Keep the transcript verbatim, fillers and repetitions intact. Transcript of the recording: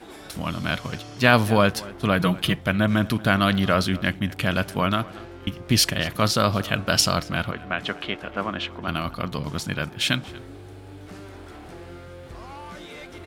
volna, mert hogy gyáva volt, tulajdonképpen nem ment utána annyira az ügynek, mint kellett volna. Így piszkálják azzal, hogy hát beszart, mert hogy már csak két hete van, és akkor már nem akar dolgozni rendesen.